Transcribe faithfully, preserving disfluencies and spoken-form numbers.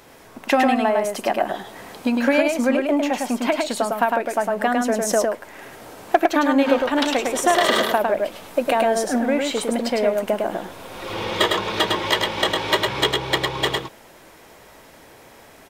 joining layers together. You can create some really interesting textures on fabrics like organza and silk. Every time the needle penetrates the surface of the fabric, it gathers and ruches the material together.